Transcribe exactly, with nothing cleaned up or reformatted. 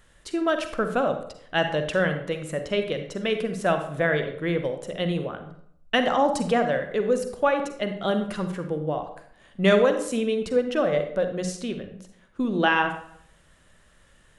too much provoked at the turn things had taken to make himself very agreeable to anyone. And altogether, it was quite an uncomfortable walk, no one seeming to enjoy it but Miss Stevens, who laughed